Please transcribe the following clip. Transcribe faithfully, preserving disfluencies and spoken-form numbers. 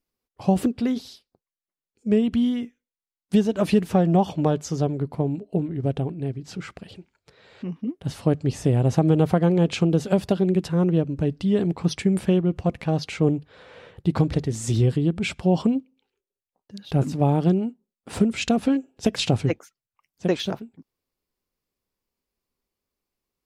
hoffentlich, maybe, wir sind auf jeden Fall nochmal zusammengekommen, um über Downton Abbey zu sprechen. Mhm. Das freut mich sehr. Das haben wir in der Vergangenheit schon des Öfteren getan. Wir haben bei dir im Kostüm-Fable-Podcast schon die komplette Serie besprochen. Das, das waren fünf Staffeln? Sechs Staffeln? Sechs. Sechs, Sechs Staffeln.